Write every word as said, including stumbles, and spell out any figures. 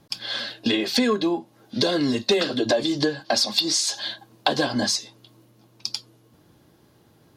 Les féodaux donnent les terres de David à son fils Adarnassé.